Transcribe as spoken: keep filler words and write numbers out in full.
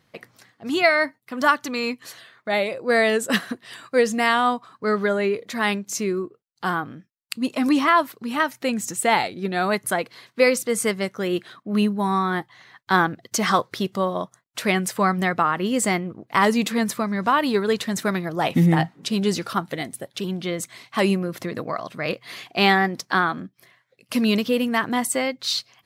like, I'm here, come talk to me, right? Whereas, whereas now we're really trying to, um, we and we have we have things to say. You know, it's like very specifically, we want um, to help people transform their bodies. And as you transform your body, you're really transforming your life. Mm-hmm. That changes your confidence. That changes how you move through the world, right? And um, communicating that message